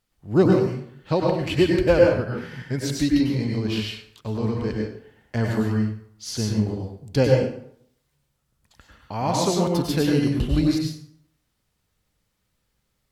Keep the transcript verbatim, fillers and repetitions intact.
really help you get better in speaking English a little bit every single day. I also want to tell you to please